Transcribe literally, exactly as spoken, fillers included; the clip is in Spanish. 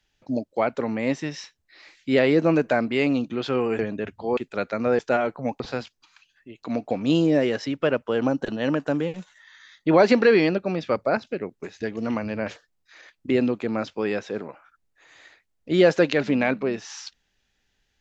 como cuatro meses. Y ahí es donde también incluso vender cosas y tratando de estar como cosas y como comida y así para poder mantenerme también. Igual siempre viviendo con mis papás, pero pues de alguna manera viendo qué más podía hacer. ¿no? Y hasta que al final pues